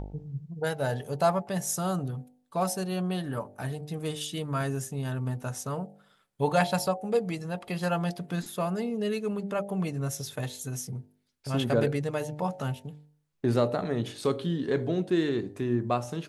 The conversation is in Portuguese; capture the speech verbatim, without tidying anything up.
Verdade. Eu tava pensando qual seria melhor, a gente investir mais assim em alimentação ou gastar só com bebida, né? Porque geralmente o pessoal nem, nem liga muito pra comida nessas festas assim. Então acho Sim, que a cara, bebida é mais importante, né? exatamente. Só que é bom ter, ter bastante